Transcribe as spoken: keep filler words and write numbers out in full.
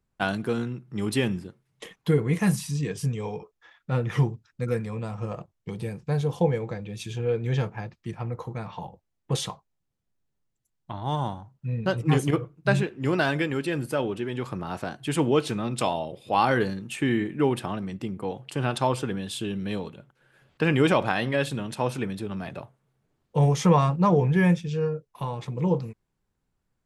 腩跟牛腱子。对，我一开始其实也是牛，呃，卤那个牛腩和牛腱子，但是后面我感觉其实牛小排比他们的口感好不少。哦，嗯，那你下次，牛牛，但嗯，是牛腩跟牛腱子在我这边就很麻烦，就是我只能找华人去肉场里面订购，正常超市里面是没有的。但是牛小排应该是能超市里面就能买到。哦，是吗？那我们这边其实啊、呃什么肉都